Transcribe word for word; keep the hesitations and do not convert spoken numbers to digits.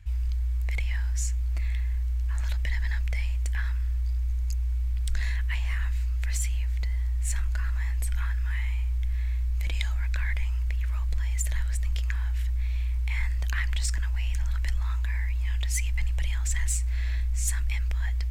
videos. A little bit of an update. Um, I have received some comments on my video regarding the role plays that I was thinking of, and I'm just gonna wait a little bit longer, you know, to see if anybody else has some input.